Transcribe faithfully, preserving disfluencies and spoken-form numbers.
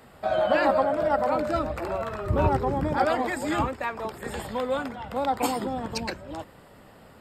Venga, como, venga, como. Venga, como, venga. A ver, ¿qué es you? This is small one. Venga, como, venga, como.